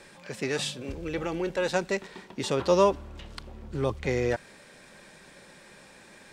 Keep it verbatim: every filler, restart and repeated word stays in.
Es decir, es un libro muy interesante y sobre todo lo que